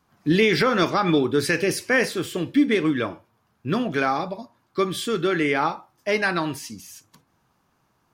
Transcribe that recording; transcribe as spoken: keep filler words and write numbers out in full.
Les jeunes rameaux de cette espèce sont pubérulents, non glabres comme ceux de Lea hainanensis.